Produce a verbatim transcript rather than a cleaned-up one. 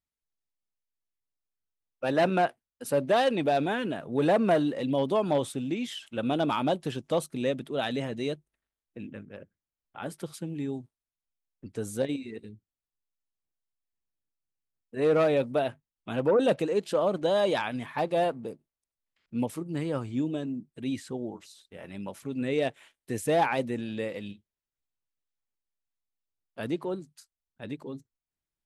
فلما صدقني بامانه، ولما ال- الموضوع ما وصليش، لما انا ما عملتش التاسك اللي هي بتقول عليها ديت، ال- ال- عايز تخصم لي يوم؟ انت ازاي؟ ايه رايك بقى؟ ما انا بقول لك الاتش ار ده يعني حاجه ب... المفروض ان هي هيومن ريسورس، يعني المفروض ان هي تساعد ال... ال... اديك قلت اديك قلت